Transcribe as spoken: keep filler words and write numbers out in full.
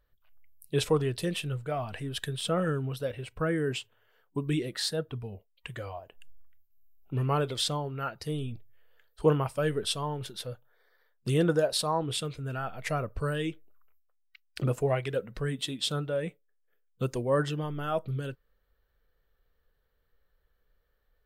is for the attention of God. His concern was that his prayers would be acceptable to God. I'm reminded of Psalm nineteen. It's one of my favorite psalms. It's a the end of that psalm is something that I, I try to pray before I get up to preach each Sunday. Let the words of my mouth and meditation